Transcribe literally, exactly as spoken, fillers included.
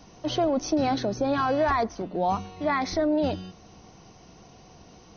税务青年首先要热爱祖国，热爱生命。